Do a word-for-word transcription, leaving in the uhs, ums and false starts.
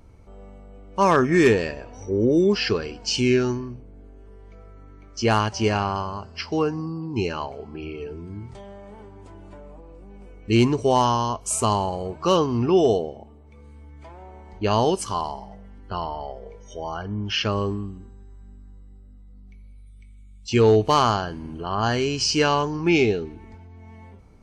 二月湖水清，家家春鸟鸣。林花扫更落，瑶草捣还生。久伴来相命，